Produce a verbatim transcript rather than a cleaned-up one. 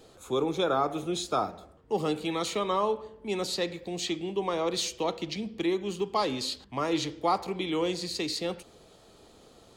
foram gerados no estado. No ranking nacional, Minas segue com o segundo maior estoque de empregos do país, mais de quatro milhões e seiscentos